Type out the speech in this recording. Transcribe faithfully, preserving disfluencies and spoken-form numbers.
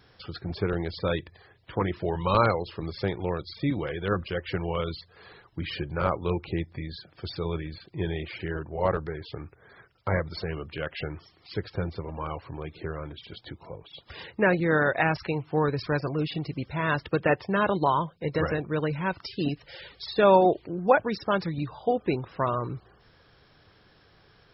was considering a site twenty-four miles from the Saint Lawrence Seaway. Their objection was we should not locate these facilities in a shared water basin. I have the same objection. Six-tenths of a mile from Lake Huron is just too close. Now, you're asking for this resolution to be passed, but that's not a law. It doesn't right. really have teeth. So what response are you hoping from